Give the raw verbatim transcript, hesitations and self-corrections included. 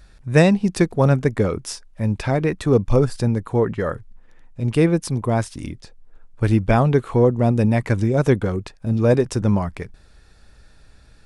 Then he took one of the goats and tied it to a post in the courtyard, and gave it some grass to eat. But he bound a cord round the neck of the other goat and led it to the market.